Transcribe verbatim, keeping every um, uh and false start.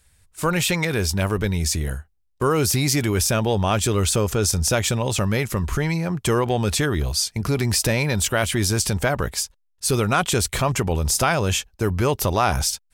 Furnishing it has never been easier. Burrow's easy-to-assemble modular sofas and sectionals are made from premium, durable materials, including stain and scratch-resistant fabrics. So they're not just comfortable and stylish, they're built to last.